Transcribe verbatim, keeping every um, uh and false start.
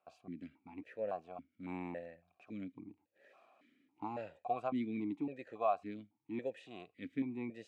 맞습니다. 많이 피곤하죠. 음, 네, 피곤할 겁니다. 아, 공삼이공 님이 쫑디 그거 아세요? 일곱 시 에프엠 댕지